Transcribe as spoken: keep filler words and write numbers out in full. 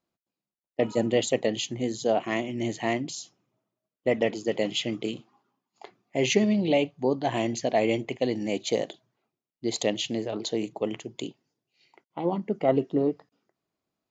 that generates the tension his uh, hand, in his hands. That that is the tension T. Assuming like both the hands are identical in nature, this tension is also equal to T. I want to calculate